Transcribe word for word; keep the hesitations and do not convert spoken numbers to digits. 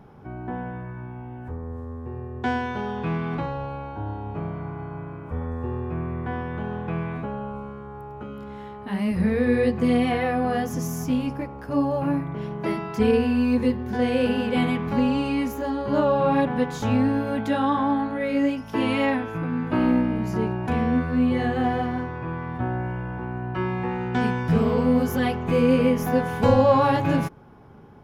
I heard there was a secret chord that David played and it pleased the Lord, but you don't really care for music, do ya? It goes like this, the fourth, the